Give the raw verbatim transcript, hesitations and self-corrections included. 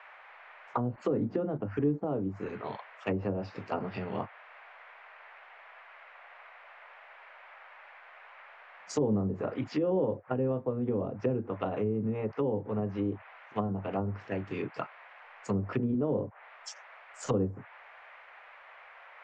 あ、そう、一応なんかフルサービスの会社らしくて、あの辺は。そうなんですよ。一応、あれはこの要は ジャル とか エーエヌエー と同じ、まあなんかランク帯というか、その国の、そうです。